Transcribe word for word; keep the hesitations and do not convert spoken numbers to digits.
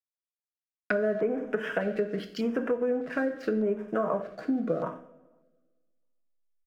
Allerdings beschränkte sich diese Berühmtheit zunächst nur auf Kuba.